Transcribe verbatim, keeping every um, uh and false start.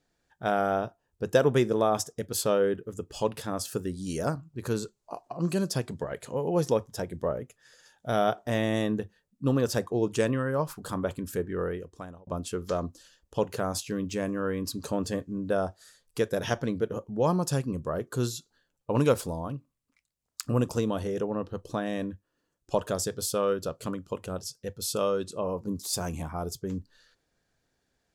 Uh, but that'll be the last episode of the podcast for the year because I'm going to take a break. I always like to take a break. Uh, and normally I'll take all of January off. We'll come back in February. I'll plan a whole bunch of um, podcasts during January and some content and uh, get that happening. But why am I taking a break? Because I want to go flying. I want to clear my head. I want to plan podcast episodes, upcoming podcast episodes. Oh, I've been saying how hard it's been